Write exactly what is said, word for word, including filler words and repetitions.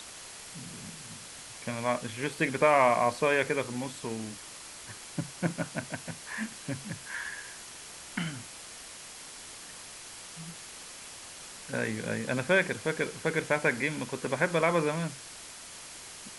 كان الع- الجويستيك بتاع عصاية كده في النص و... ايوه ايوه، انا فاكر فاكر فاكر ساعتها الجيم كنت بحب العبها زمان.